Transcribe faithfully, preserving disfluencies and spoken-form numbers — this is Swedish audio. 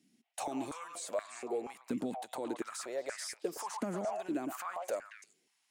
Tom Hurns vann en gång mitten på åttiotalet i Las Vegas. Den första ronden i den fighten